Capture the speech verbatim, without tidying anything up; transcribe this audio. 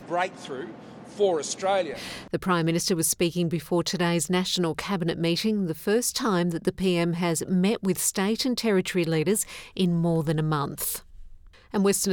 breakthrough for Australia. The Prime Minister was speaking before today's National Cabinet meeting, the first time that the P M has met with state and territory leaders in more than a month. And Western